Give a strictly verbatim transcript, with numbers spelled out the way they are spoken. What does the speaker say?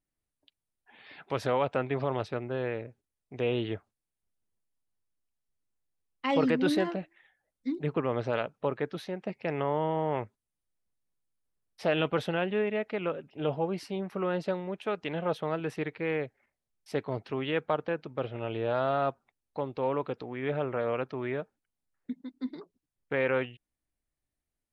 Poseo bastante información de, de ello. ¿Por qué tú ¿Alguna? sientes, ¿Mm? discúlpame, Sara, por qué tú sientes que no, o sea, en lo personal yo diría que lo- los hobbies sí influencian mucho, tienes razón al decir que se construye parte de tu personalidad con todo lo que tú vives alrededor de tu vida, Ujú, ujú. pero